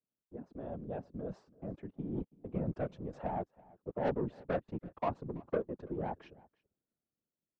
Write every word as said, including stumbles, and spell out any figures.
"Yes, ma'am, yes, miss," answered he, again touching his hat, with all the respect he could possibly put into the action.